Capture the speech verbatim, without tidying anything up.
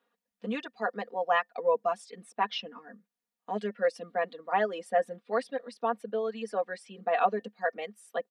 The new department will lack a robust inspection arm. Alderperson Brendan Riley says enforcement responsibilities overseen by other departments, like